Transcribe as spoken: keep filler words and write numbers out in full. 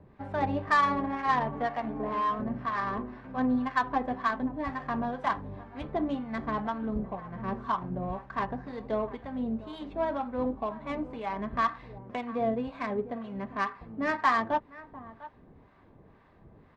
สวัสดีค่ะเจอกันอีกแล้วนะคะวันนี้นะคะพลอยจะพาเพื่อนๆนะคะมารู้จักวิตามินนะคะบำรุงผมนะคะของโดฟค่ะก็คือโดฟวิตามินที่ช่วยบำรุงผมแห้งเสียนะคะเป็นเดลี่แฮร์วิตามินนะคะหน้าตาก็หน้าตาก็